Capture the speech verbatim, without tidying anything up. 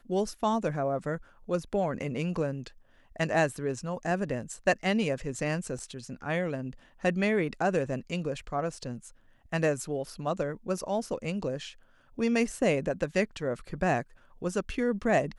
Wool's father, however, was born in England, and as there is no evidence that any of his ancestors in Ireland had married other than English Protestants, and as Wolfe's mother was also English, we may say that the victor of Quebec was a purebred